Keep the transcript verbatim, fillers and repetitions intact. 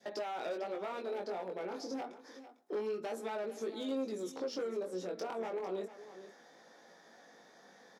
da äh, lange war und dann hat er auch übernachtet. Und das war dann für ihn, dieses Kuscheln, dass ich halt da war, noch nicht.